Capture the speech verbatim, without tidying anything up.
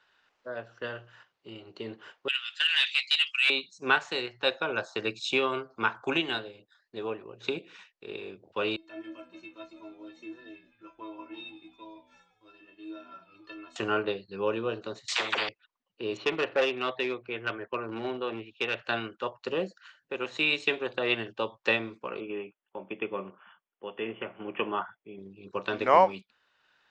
Claro, claro, entiendo. Bueno, acá en Argentina por ahí más se destaca la selección masculina de de voleibol, ¿sí? Eh, por ahí también participa, así como vos decís, de los Juegos Olímpicos o de la Liga Internacional de de Voleibol, entonces siempre, eh, siempre está ahí, no te digo que es la mejor del mundo, ni siquiera está en el top tres, pero sí siempre está ahí en el top diez, por ahí compite con potencias mucho más im importantes como No,